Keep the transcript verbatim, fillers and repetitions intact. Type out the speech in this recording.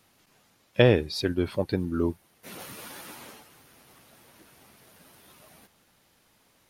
Eh ! celle de Fontainebleau !